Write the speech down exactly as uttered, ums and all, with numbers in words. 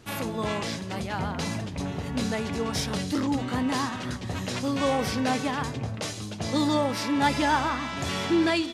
Сложная, найдешь, а вдруг она ложная, ложная, найдешь.